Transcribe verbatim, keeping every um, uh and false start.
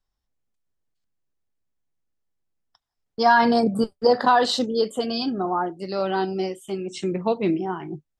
Yani dile karşı bir yeteneğin mi var? Dil öğrenme senin için bir hobi mi yani?